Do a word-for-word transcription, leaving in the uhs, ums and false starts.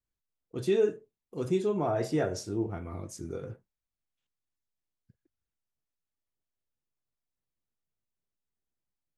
我觉得我听说马来西亚的食物还蛮好吃的。